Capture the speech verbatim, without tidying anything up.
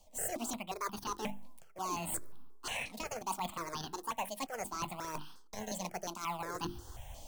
super, super good about this chapter was, I'm trying to think of the best way to kind of relate it, but it's like, a, it's like one of those vibes of where Indy's going to put the entire world